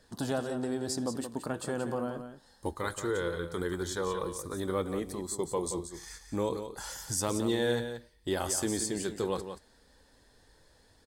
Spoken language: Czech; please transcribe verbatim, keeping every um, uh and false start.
Protože já nevím, jestli Babiš pokračuje nebo ne. Pokračuje, to nevydržel ani dva dny, tu svou pauzu. No za mě, já si myslím, že to vlastně